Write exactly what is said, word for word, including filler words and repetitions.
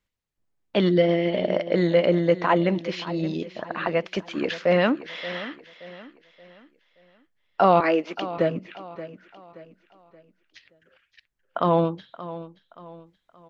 اللي, اللي, اللي اتعلمت فيه حاجات كتير، فاهم؟ اه، عادي جدا. اه.